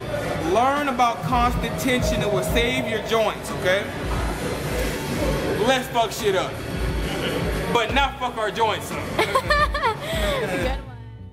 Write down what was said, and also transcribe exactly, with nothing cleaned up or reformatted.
Learn about constant tension. It will save your joints, okay? Let's fuck shit up. But not fuck our joints up.